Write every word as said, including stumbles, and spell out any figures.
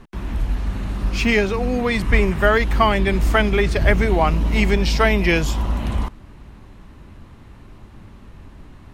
She has always been very kind and friendly to everyone, even strangers.